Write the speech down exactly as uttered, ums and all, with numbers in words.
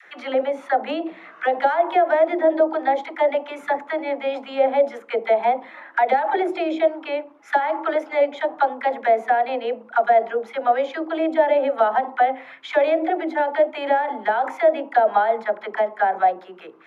जिले में सभी प्रकार के अवैध धंधों को नष्ट करने के सख्त निर्देश दिए हैं, जिसके तहत अडार पुलिस स्टेशन के सहायक पुलिस निरीक्षक पंकज बैसाने ने अवैध रूप से मवेशियों को ले जा रहे वाहन पर षड्यंत्र बिछाकर तेरह लाख से अधिक का माल जब्त कर कार्रवाई की गई।